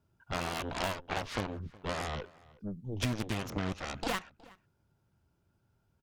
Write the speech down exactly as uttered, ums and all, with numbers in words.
um, I'll also uh, do the dance marathon. Yeah.